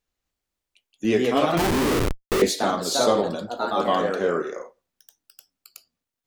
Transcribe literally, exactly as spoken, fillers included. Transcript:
The economy grew based on the settlement of Ontario.